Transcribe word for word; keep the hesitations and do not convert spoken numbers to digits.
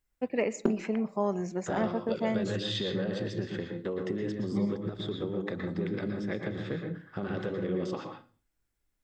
فاكرة اسم الفيلم خالص، بس انا اه فاكرة ب- فعلا. بلاش بلاش اسم الفيلم، لو قلت لي اسم الضابط نفسه اللي هو كان مدير الامن ساعتها في الفيلم انا هعتبر الاجابه صح.